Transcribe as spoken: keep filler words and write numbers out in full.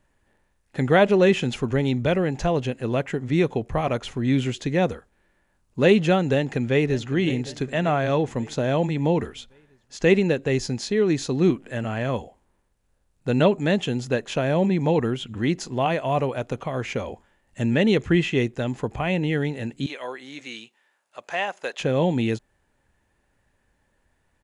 Congratulations for bringing better intelligent electric vehicle products for users together. Lei Jun then conveyed his greetings to N I O from Xiaomi Motors, stating that they sincerely salute N I O. The note mentions that Xiaomi Motors greets Li Auto at the car show, and many appreciate them for pioneering an E R E V, a path that Xiaomi is